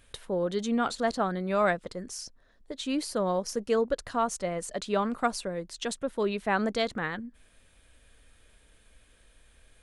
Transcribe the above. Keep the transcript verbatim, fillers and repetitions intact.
For did you not let on in your evidence that you saw Sir Gilbert Carstairs at yon crossroads just before you found the dead man?"